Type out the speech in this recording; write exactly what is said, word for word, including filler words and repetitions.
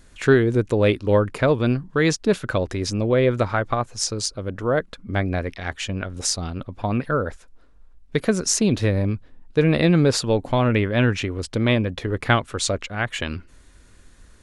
True that the late Lord Kelvin raised difficulties in the way of the hypothesis of a direct magnetic action of the sun upon the earth, because it seemed to him that an inadmissible quantity of energy was demanded to account for such action.